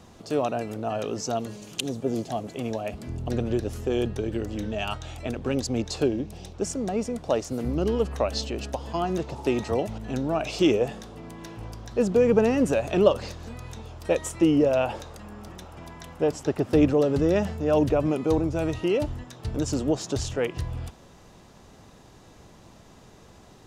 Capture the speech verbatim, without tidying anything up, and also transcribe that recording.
I don't even know, it was, um, it was busy times. Anyway, I'm going to do the third burger review now, and it brings me to this amazing place in the middle of Christchurch, behind the cathedral, and right here is Burger Bonanza. And look, that's the, uh, that's the cathedral over there, the old government buildings over here, and this is Worcester Street.